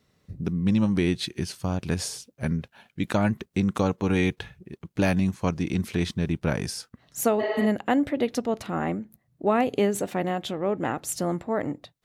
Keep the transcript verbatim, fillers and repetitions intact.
the minimum wage is far less, and we can't incorporate planning for the inflationary price. So in an unpredictable time, why is a financial roadmap still important?